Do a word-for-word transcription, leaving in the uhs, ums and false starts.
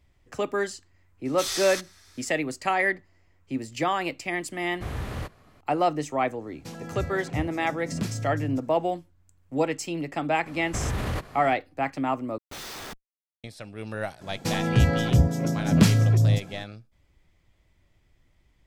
Clippers, he looked good. He said he was tired. He was jawing at Terrence Mann. I love this rivalry. The Clippers and the Mavericks, it started in the bubble. What a team to come back against. All right, back to Malvin Moog. Some rumor like that A B might not be able to play again.